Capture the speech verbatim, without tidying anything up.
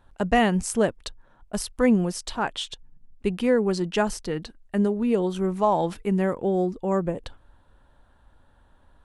A band slipped, a spring was touched, the gear was adjusted, and the wheels revolve in their old orbit.